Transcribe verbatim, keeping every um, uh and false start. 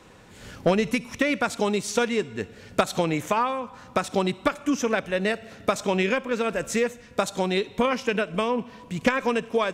On est écouté parce qu'on est solide, parce qu'on est fort, parce qu'on est partout sur la planète, parce qu'on est représentatif, parce qu'on est proche de notre monde, puis quand on a de quoi